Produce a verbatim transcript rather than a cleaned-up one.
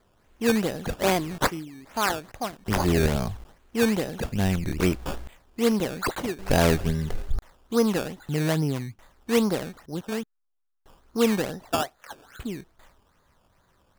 Windows N T five point zero. Windows ninety-eight. Windows two thousand. Windows Millennium. Windows Weekly. Windows P.